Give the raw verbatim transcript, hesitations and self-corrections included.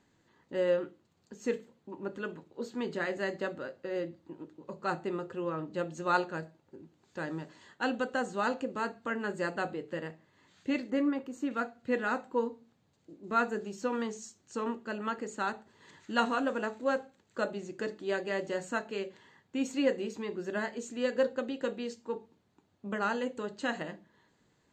सिर्फ मतलब उसमें जायज़ है जब औकात मकरूह, जब ज़वाल का टाइम है। अलबत्ता ज़वाल के बाद पढ़ना ज़्यादा बेहतर है। फिर दिन में किसी वक्त, फिर रात को बाज़ हदीसों में सोम कलमा के साथ ला हौल वला कुव्वत का भी जिक्र किया गया है, जैसा कि तीसरी हदीस में गुजरा है। इसलिए अगर कभी कभी इसको बढ़ा ले तो अच्छा है।